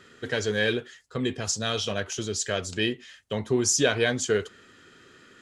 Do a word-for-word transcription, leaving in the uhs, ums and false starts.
occasionnels, comme les personnages dans La coucheuse de Scotts Bay. Donc, toi aussi, Ariane, tu as